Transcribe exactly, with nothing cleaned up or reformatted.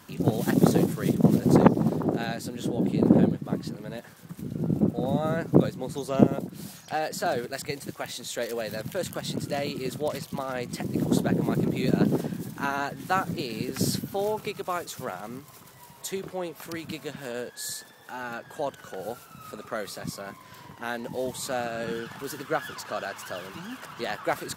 or episode three, one of the two. Uh, so I'm just walking home with bags at the minute. Oh, got his muscles out. Uh, so let's get into the questions straight away then. First question today is, what is my technical spec on my computer? Uh, that is four gigabytes RAM, two point three gigahertz uh, quad core for the processor, and also, was it the graphics card I had to tell them? Mm-hmm. Yeah, graphics